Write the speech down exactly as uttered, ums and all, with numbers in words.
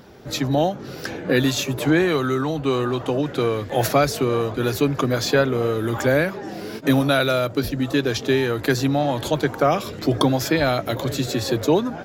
Effectivement, elle est située le long de l'autoroute en face de la zone commerciale Leclerc. Et on a la possibilité d'acheter quasiment trente hectares pour commencer à, à constituer cette zone.